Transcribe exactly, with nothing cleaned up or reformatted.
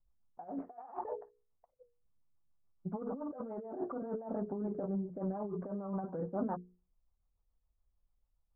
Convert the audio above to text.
Por justo me iría a recorrer la República Mexicana buscando a una persona.